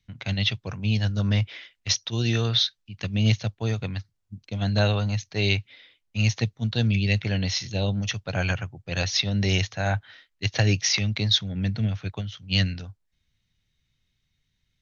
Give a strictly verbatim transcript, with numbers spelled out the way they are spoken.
que han hecho por mí, dándome estudios y también este apoyo que me, que me han dado en este, en este punto de mi vida que lo he necesitado mucho para la recuperación de esta, de esta adicción que en su momento me fue consumiendo.